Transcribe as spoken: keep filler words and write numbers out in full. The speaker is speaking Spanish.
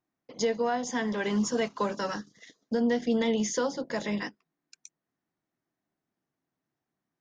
Llegó al San Lorenzo de Córdoba, donde finalizó su carrera.